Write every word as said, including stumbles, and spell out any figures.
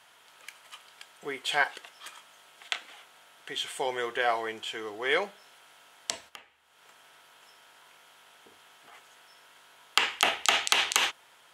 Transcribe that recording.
we tap a piece of four mil dowel into a wheel.